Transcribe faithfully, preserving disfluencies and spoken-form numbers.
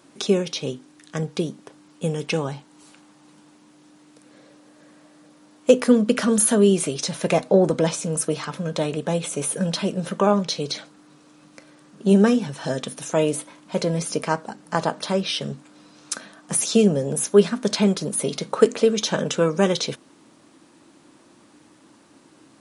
security, and deep inner joy. It can become so easy to forget all the blessings we have on a daily basis and take them for granted. You may have heard of the phrase hedonistic ab- adaptation. As humans, we have the tendency to quickly return to a relative